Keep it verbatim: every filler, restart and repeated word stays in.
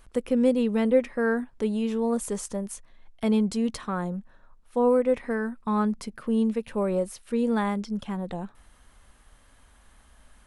The committee rendered her the usual assistance, and in due time forwarded her on to Queen Victoria's free land in Canada.